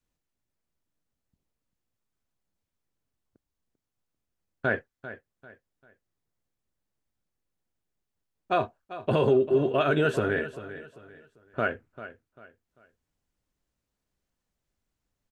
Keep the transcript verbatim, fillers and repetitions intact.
はい。はい。はい。はい。あ、あ、お、お、ありましたね。はい。はい。はい。